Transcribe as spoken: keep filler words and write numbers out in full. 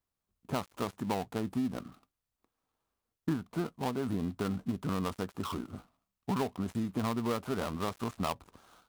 kastas tillbaka i tiden. Ute var det vintern nittonhundrasextiosju och rockmusiken hade börjat förändras så snabbt